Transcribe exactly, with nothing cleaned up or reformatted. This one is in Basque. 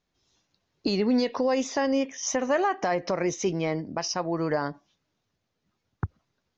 Iruñekoa izanik, zer dela eta etorri zinen Basaburura?